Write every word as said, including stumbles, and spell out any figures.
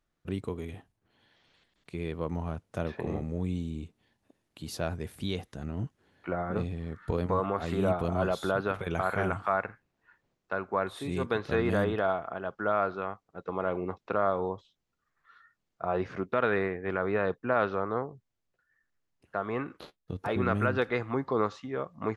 rico que, que vamos a estar como Sí, muy quizás de fiesta, ¿no? claro. Eh, podemos, Podemos ir ahí a, a la podemos playa a relajar, relajar, tal cual. Sí, yo sí, pensé ir a ir totalmente. a, a la playa, a tomar algunos tragos, a disfrutar de, de la vida de playa, ¿no? También hay una playa Totalmente. que es muy conocida, muy